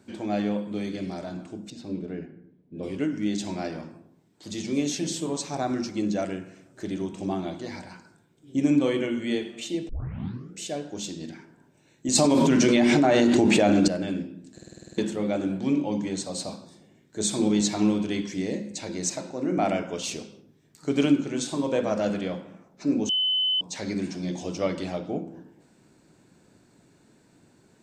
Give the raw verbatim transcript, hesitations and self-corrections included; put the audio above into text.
통하여 너에게 말한 도피 성들을 너희를 위해 정하여 부지 중에 실수로 사람을 죽인 자를 그리로 도망하게 하라. 이는 너희를 위해 피해 피할 곳이니라. 이 성읍들 중에 하나에 도피하는 자는 그에 들어가는 문 어귀에 서서 그 성읍의 장로들의 귀에 자기의 사건을 말할 것이요, 그들은 그를 성읍에 받아들여 한 곳 자기들 중에 거주하게 하고